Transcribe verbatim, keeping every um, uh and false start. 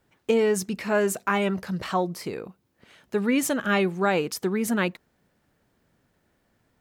is because I am compelled to. The reason I write, the reason I